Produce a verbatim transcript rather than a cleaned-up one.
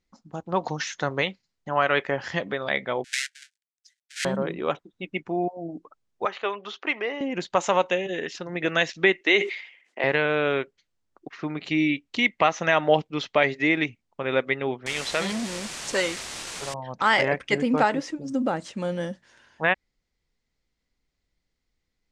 Bate meu gosto também. É um herói que é é bem legal. Herói. Uhum. Eu acho que, tipo. Eu acho que é um dos primeiros. Passava até, se eu não me engano, na S B T. Era o filme que, que passa, né? A morte dos pais dele. Quando ele é bem novinho, sabe? Uhum, sei. Pronto. Ah, Aí é é porque aquele tem que eu vários filmes assisti. do Batman, né? É,